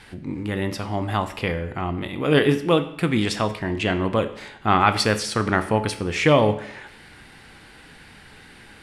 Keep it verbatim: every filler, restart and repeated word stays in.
get into home health care. Um, whether it's, well, it could be just healthcare in general, but uh, obviously that's sort of been our focus for the show.